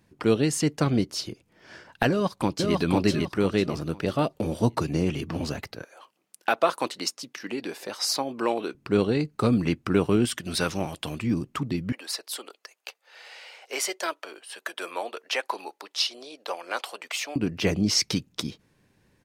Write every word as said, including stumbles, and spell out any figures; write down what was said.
Pleurer, c'est un métier. Alors, quand il est demandé de pleurer dans un opéra, on reconnaît les bons acteurs. À part quand il est stipulé de faire semblant de pleurer, comme les pleureuses que nous avons entendues au tout début de cette sonothèque. Et c'est un peu ce que demande Giacomo Puccini dans l'introduction de Gianni Schicchi.